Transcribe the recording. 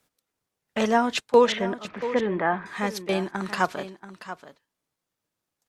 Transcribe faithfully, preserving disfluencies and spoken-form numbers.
A large portion of the cylinder has been uncovered.